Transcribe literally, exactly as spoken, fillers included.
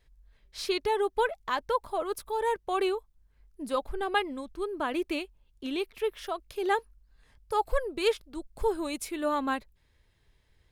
সেটার ওপর এত খরচ করার পরেও যখন আমার নতুন বাড়িতে ইলেকট্রিক শক খেলাম তখন বেশ দুঃখ হয়েছিল আমার।